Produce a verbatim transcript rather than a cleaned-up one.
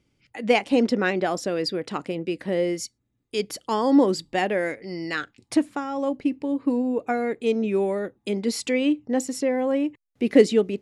That came to mind also as we were talking, because it's almost better not to follow people who are in your industry necessarily, because you'll be